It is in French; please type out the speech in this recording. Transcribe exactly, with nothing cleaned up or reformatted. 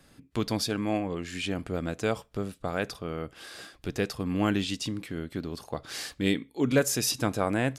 potentiellement euh, jugés un peu amateurs peuvent paraître euh, peut-être moins légitimes que, que d'autres, quoi. Mais au-delà de ces sites internet,